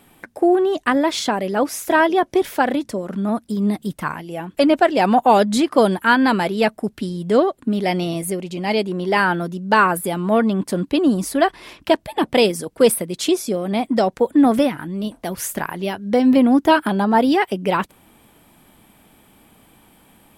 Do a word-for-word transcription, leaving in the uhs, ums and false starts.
alcuni a lasciare l'Australia per far ritorno in Italia. E ne parliamo oggi con Anna Maria Cupido, milanese, originaria di Milano, di base a Mornington Peninsula, che ha appena preso questa decisione dopo nove anni d'Australia. Benvenuta Anna Maria e grazie.